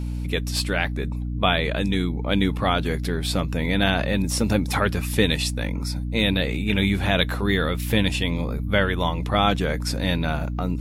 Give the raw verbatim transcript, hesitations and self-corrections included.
get distracted by a new a new project or something, and uh, and sometimes it's hard to finish things. And uh, you know, you've had a career of finishing very long projects, and uh, un-